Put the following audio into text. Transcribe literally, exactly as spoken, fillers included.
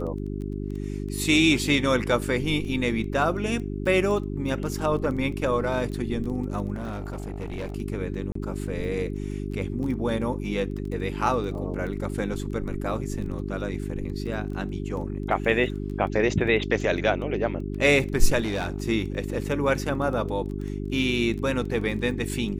Sí, sí, no, el café es i- inevitable, pero me ha pasado también que ahora estoy yendo un- a una cafetería aquí que venden un café que es muy bueno y he, he dejado de comprar el café en los supermercados y se nota la diferencia a millones. Café de, café de este de especialidad, ¿no? Le llaman. Eh, especialidad, sí. Este, este lugar se llama Da Bob y bueno, te venden de finca.